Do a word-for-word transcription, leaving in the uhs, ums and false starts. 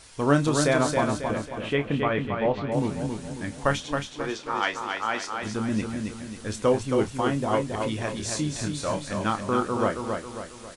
Lorenzo, Lorenzo sat up on his bed, shaken by a convulsive movement, and questioned with his eyes the eyes of the Dominican, as though he would find out if he had deceived himself and not heard aright.